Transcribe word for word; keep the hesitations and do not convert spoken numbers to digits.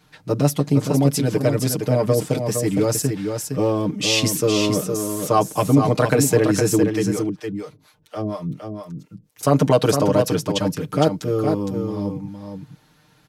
Dar dați toate informațiile de care vreți să putem avea oferte serioase, serioase uh, și, să, și să, să avem un contract care să se realizeze ulterior. ulterior. Uh, uh, S-a întâmplat o restaurație după ce am plecat.